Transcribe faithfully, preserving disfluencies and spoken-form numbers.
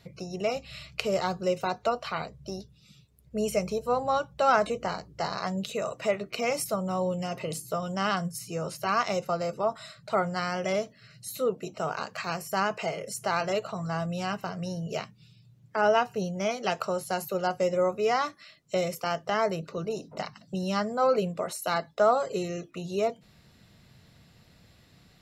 di le che avrei fatto tardi. Mi sentivo molto agitata anch'io perché sono una persona ansiosa e volevo tornare subito a casa per stare con la mia famiglia. Alla fine la cosa sulla ferrovia è stata ripulita. Mi hanno rimborsato il biglietto